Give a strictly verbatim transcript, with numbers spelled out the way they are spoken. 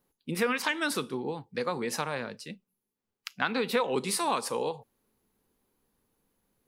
인생을 살면서도 내가 왜 살아야 하지? 난 도대체 어디서 와서